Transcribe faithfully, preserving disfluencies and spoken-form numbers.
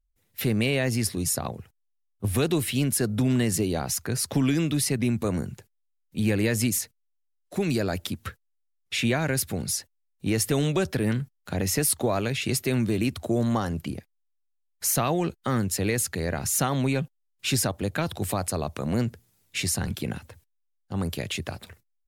Femeia a zis lui Saul: văd o ființă dumnezeiască sculându-se din pământ. El i-a zis: cum e la chip? Și ea a răspuns: este un bătrân care se scoală și este învelit cu o mantie. Saul a înțeles că era Samuel și s-a plecat cu fața la pământ și s-a închinat. Am încheiat citatul.